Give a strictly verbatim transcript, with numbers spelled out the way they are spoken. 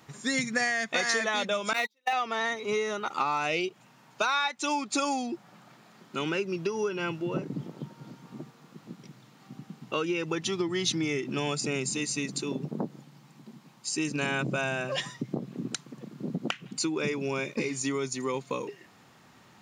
Six nine five. Hey, chill out though, man. Chill out, man. Yeah, no. Alright. Five two two. Don't make me do it now, boy. Oh yeah, but you can reach me at, you know what I'm saying, six six two, six nine five, two eight one, eight zero zero four.